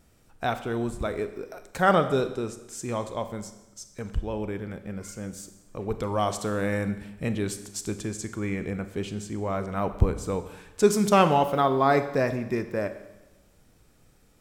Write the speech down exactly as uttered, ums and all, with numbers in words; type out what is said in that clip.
after it was like it, kind of the, the Seahawks offense imploded in a, in a sense with the roster and, and just statistically and, and efficiency wise and output. So took some time off, and I like that he did that.